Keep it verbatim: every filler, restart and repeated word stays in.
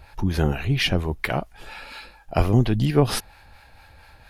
épouse un riche avocat avant de divorcer.